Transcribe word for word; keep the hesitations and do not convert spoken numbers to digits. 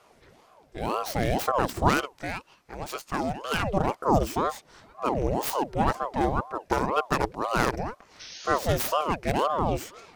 Y ese es más fuerte. A veces está horneando recursos. No, ese brazo te va a apuntarle para apoyarla. Entonces, si lo queremos